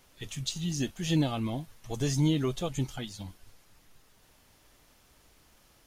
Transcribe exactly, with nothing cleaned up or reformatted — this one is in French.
est utilisé plus généralement pour désigner l'auteur d'une trahison.